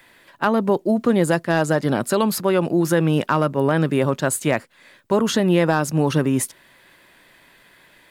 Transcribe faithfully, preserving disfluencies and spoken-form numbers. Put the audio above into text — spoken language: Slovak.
alebo úplne zakázať na celom svojom území alebo len v jeho častiach. Porušenie vás môže výjsť